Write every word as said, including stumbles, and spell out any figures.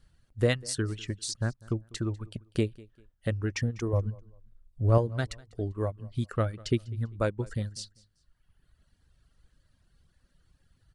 Then Sir Richard snapped through to the wicket gate and returned to Robin. "Well met, old Robin," he cried, taking him by both hands.